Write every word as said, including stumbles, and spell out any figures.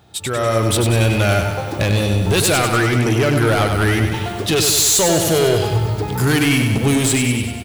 drums, and then uh, and then this Al Green, the younger Al Green, just soulful, gritty, bluesy